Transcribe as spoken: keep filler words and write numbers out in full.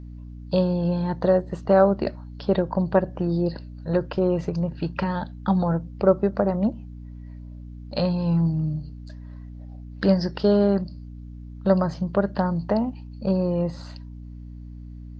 Eh, a través de este audio quiero compartir lo que significa amor propio para mí. Em, pienso que lo más importante es